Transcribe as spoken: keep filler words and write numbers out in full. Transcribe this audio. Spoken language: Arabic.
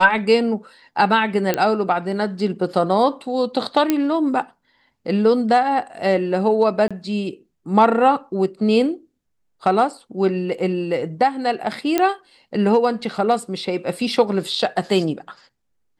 اعجن امعجن الاول وبعدين ادي البطانات وتختاري اللون بقى. اللون ده اللي هو بدي مرة واتنين خلاص، والدهنة الأخيرة اللي هو انت خلاص مش هيبقى فيه شغل في الشقة تاني بقى.